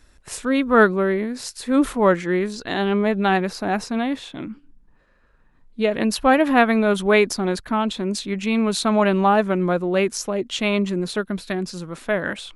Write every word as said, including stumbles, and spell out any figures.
three burglaries, two forgeries, and a midnight assassination. Yet, in spite of having those weights on his conscience, Eugene was somewhat enlivened by the late slight change in the circumstances of affairs.